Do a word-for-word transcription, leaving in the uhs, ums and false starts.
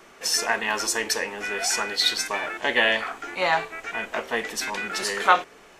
And it has the same setting as this, and it's just like, okay. Yeah. I, I played this one too. Just club.